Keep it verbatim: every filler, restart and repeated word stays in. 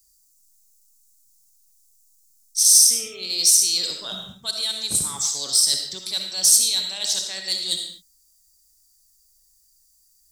Sì, sì, un po' di anni fa forse, più che andare, sì, andare a cercare degli oggetti.